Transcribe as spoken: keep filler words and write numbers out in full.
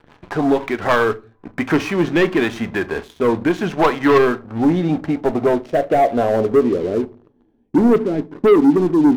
to look at her, because she was naked as she did this. So this is what you're leading people to go check out now on the video, right? Even if I could, even if it was